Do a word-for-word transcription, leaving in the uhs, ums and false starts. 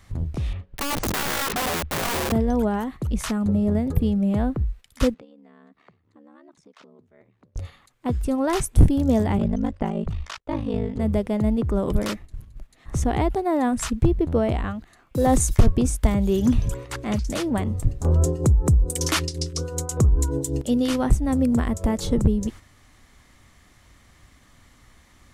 Dalawa, isang male and female, the day na nanganak si Clover. At yung last female ay namatay dahil nadaganan ni Clover. So eto na lang si Baby Boy ang last puppy standing at naiwan. Iniiwasan naming ma-attach sa baby